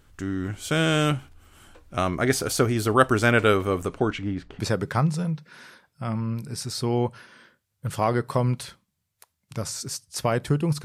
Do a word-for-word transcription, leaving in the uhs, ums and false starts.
Um, I guess so. He's a representative of the Portuguese. Bisher bekannt sind, ähm, ist es so, in Frage kommt, dass es zwei Tötungs